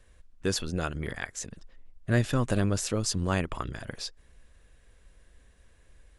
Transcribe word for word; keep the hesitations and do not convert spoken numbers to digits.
This was not a mere accident, and I felt that I must throw some light upon matters.